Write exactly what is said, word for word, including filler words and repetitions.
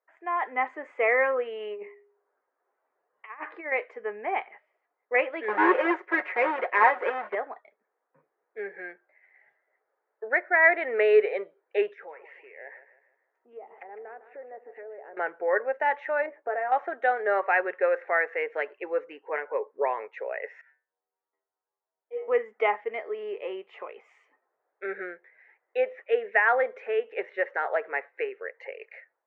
it's not necessarily accurate to the myth, right? Like, mm-hmm. he is portrayed as a villain. Mm-hmm. Rick Riordan made an, a choice here. Yeah. And I'm not sure necessarily I'm on board with that choice, but I also don't know if I would go as far as say it's like it was the quote-unquote wrong choice. It was definitely a choice. Mm-hmm. It's a valid take, it's just not like my favorite take.